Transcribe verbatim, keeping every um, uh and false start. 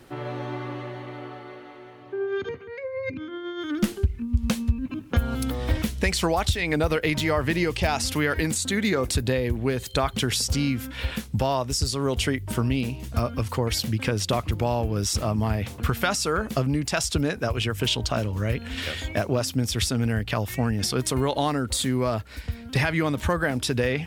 Thanks for watching another A G R videocast. We are in studio today with Doctor Steve Baugh. This is a real treat for me, uh, of course, because Doctor Baugh was uh, my professor of New Testament. That was your official title, right? Yes. At Westminster Seminary, California. So it's a real honor to uh, to have you on the program today.